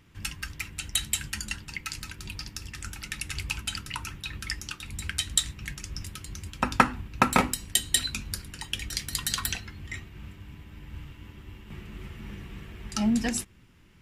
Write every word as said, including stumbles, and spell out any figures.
And just